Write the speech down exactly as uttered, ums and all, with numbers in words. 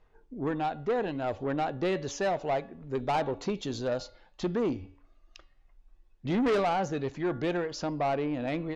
We're not dead enough. We're not dead to self like the Bible teaches us to be. Do you realize that if you're bitter at somebody and angry